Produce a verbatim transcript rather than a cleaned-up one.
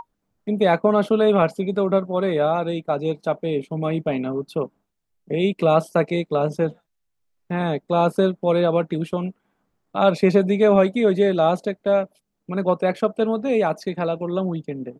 কিন্তু এখন আসলে এই ভার্সিটিতে ওঠার পরে আর এই কাজের চাপে সময়ই পাই না, বুঝছো। এই ক্লাস থাকে, ক্লাসের, হ্যাঁ ক্লাসের পরে আবার টিউশন। আর শেষের দিকে হয় কি, ওই যে লাস্ট একটা, মানে গত এক সপ্তাহের মধ্যে এই আজকে খেলা করলাম উইকেন্ডে,